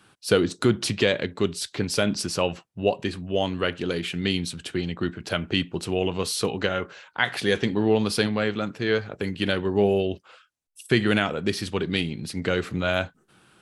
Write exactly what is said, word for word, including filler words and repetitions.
So it's good to get a good consensus of what this one regulation means between a group of ten people, to all of us sort of go, actually, I think we're all on the same wavelength here. I think, you know, we're all figuring out that this is what it means and go from there.